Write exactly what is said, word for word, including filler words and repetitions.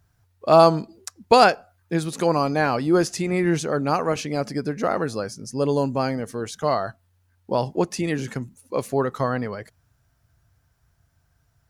Um, but here's what's going on now. U S teenagers are not rushing out to get their driver's license, let alone buying their first car. Well, what teenagers can afford a car anyway?